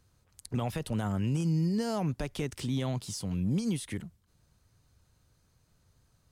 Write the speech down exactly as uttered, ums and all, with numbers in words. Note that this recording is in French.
bah en fait, on a un énorme paquet de clients qui sont minuscules.